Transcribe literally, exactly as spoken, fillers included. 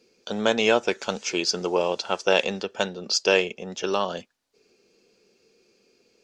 And many other countries in the world have their Independence Day in July.